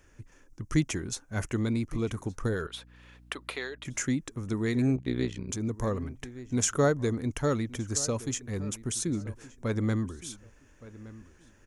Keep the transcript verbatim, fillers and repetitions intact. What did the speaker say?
The preachers, after many political prayers, took care to treat of the reigning divisions in the Parliament, and ascribed them entirely to the selfish ends pursued by the members.